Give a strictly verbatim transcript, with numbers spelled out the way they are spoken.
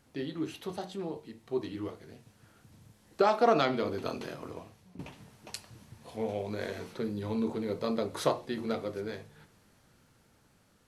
でいる人たちも一方でいるわけね。だから涙が出たんだよ俺は。こうね、本当に日本の国がだんだん腐っていく中でね、